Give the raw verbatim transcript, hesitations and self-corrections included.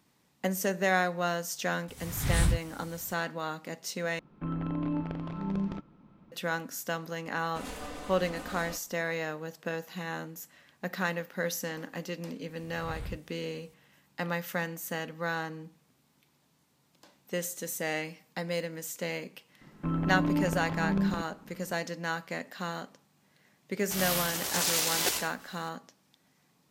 And so there I was, drunk and standing on the sidewalk at two a.m. Drunk, stumbling out, holding a car stereo with both hands, a kind of person I didn't even know I could be. And my friend said, run. This to say, I made a mistake. Not because I got caught, because I did not get caught. Because no one ever once got caught.